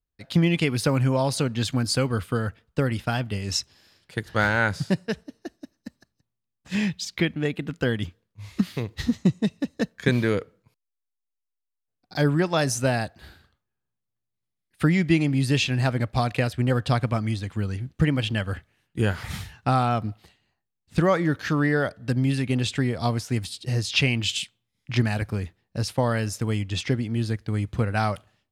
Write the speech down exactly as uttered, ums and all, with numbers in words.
communicate with someone who also just went sober for thirty-five days. Kicked my ass. Just couldn't make it to thirty. Couldn't do it. I realized that for you being a musician and having a podcast, we never talk about music, really. Pretty much never. Yeah. Um, throughout your career, the music industry obviously has changed dramatically as far as the way you distribute music, the way you put it out,